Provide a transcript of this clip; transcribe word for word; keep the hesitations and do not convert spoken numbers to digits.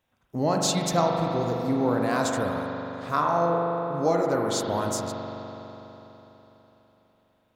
Once you tell people that you were an astronaut, how, what are their responses?